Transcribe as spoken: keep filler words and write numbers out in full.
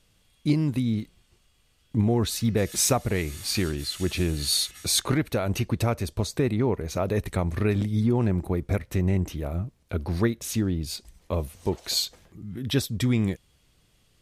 In the Mohr Siebeck Sapre series, which is Scripta Antiquitatis Posteriores ad Ethicam Religionemque Pertinentia, a great series of books, just doing